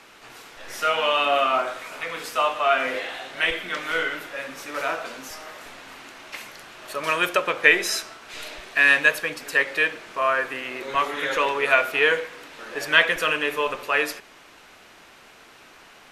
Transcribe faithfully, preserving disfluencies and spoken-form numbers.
So uh, I think we should start by making a move and see what happens. So I'm going to lift up a piece, and that's being detected by the microcontroller we have here. There's magnets underneath all the players.